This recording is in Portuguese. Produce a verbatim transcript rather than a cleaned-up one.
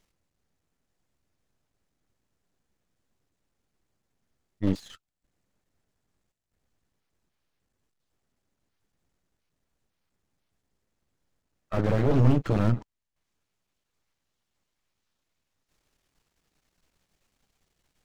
Isso. Agrega muito, né?